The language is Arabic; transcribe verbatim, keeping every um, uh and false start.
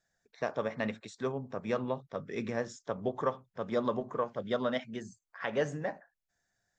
لأ، طب إحنا نفكس لهم، طب يالّا، طب اجهز، طب بُكرة، طب يالّا بُكرة، طب يالّا نحجز، حجزنا